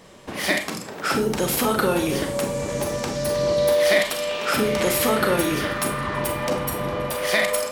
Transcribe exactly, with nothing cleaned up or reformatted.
Who the fuck are you? Who the fuck are you?